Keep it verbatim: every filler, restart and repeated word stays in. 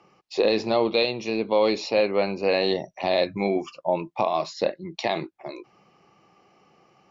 "There's no danger," the boys said when they had moved on past the encampment.